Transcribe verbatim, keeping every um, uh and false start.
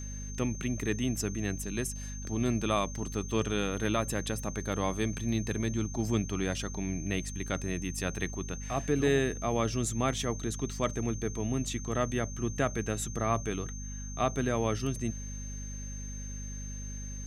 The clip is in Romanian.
Dăm prin credință, bineînțeles, punând la purtător relația aceasta pe care o avem prin intermediul cuvântului, așa cum ne-a explicat în ediția trecută. Apele au ajuns mari și au crescut foarte mult pe pământ și corabia plutea pe deasupra apelor. Apele au ajuns din